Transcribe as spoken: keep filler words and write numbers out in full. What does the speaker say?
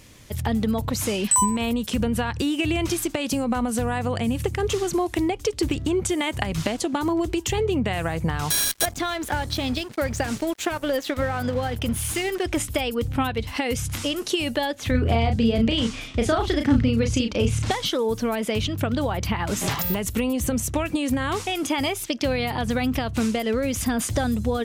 and democracy. Many Cubans are eagerly anticipating Obama's arrival, and if the country was more connected to the internet, I bet Obama would be trending there right now. But times are changing. For example, travelers from around the world can soon book a stay with private hosts in Cuba through Airbnb. It's after the company received a special authorization from the White House. Let's bring you some sport news now. In tennis, Victoria Azarenka from Belarus has stunned world